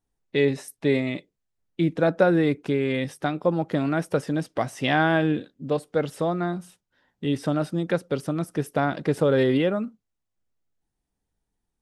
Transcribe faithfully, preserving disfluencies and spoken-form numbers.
Este, y trata de que están como que en una estación espacial, dos personas, y son las únicas personas que está, que sobrevivieron.